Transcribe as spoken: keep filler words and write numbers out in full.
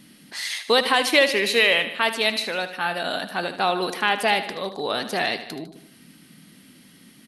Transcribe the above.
不过他确实是他坚持了他的他的道路，他在德国在读